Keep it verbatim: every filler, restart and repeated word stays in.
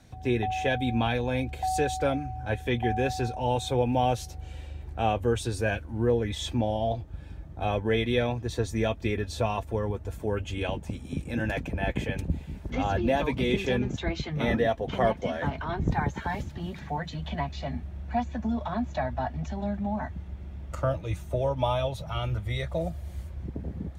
Updated Chevy MyLink system. I figure this is also a must uh, versus that really small uh, radio. This has the updated software with the four G L T E internet connection, uh, navigation, and Apple CarPlay. By OnStar's high-speed four G connection. Press the blue OnStar button to learn more. Currently four miles on the vehicle.